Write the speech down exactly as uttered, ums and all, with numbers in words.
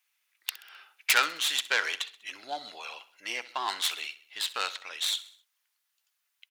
Jones is buried in Womwell near Barnsley, his birthplace.